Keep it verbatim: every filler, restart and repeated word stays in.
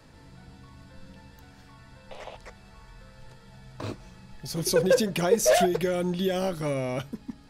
Du sollst doch nicht den Geist triggern, Liara.